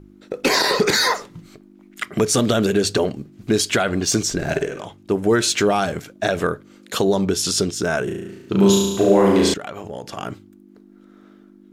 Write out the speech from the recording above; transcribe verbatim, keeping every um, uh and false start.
But sometimes I just don't miss driving to Cincinnati at all. The worst drive ever, Columbus to Cincinnati. The most boringest drive of all time.